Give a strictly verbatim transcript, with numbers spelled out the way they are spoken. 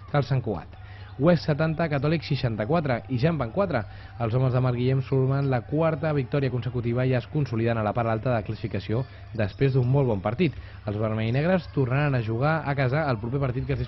al Sant Cugat. Hues setanta, Catòlic seixanta-quatre i Jan van quatre. Els homes de Marc Guillem sumen la quarta victòria consecutiva i es consoliden a la part alta de classificació després d'un molt bon partit. Els vermell i negres tornaran a jugar a casa el proper partit que es